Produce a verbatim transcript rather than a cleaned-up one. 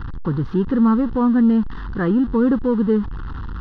கொஞ்சம் சீக்கிரமாவே போங்கண்ணே, ரயில் போயிட போகுது.